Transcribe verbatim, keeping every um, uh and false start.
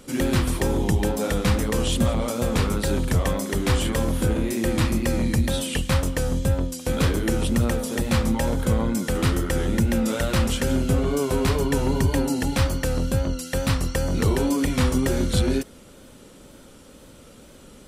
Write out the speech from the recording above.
Beautiful and your smile as it conquers your face. There's nothing more comforting than to know, know you exist.